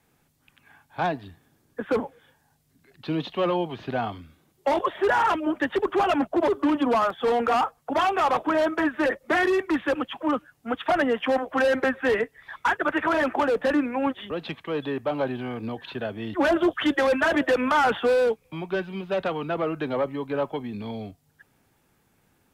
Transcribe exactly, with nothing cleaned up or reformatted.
Haji. Eso. Kino kitwala obusiramu. Obusiramu tekibutwala mu kubo ddungi lwa nsonga kubanga abakulembeze berimbise mu kikulu mu kifaananyi ekyobukulembeze ate batekawo enkola etali nnungi. Lwaki kitwalidde ebbanga lino n'okukiraba ekyo? Wenzukidde we nabidde mu maaso. Omugenzi Muzaata bonna baludde nga babyogerako bino.